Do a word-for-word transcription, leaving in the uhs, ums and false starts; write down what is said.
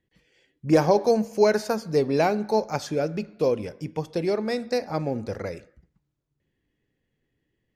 Viajó con fuerzas de Blanco a Ciudad Victoria y posteriormente a Monterrey.